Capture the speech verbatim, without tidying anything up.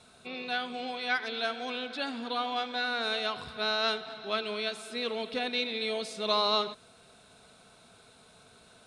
إنه يعلم الجهر وما يخفى ونيسرك لليسرى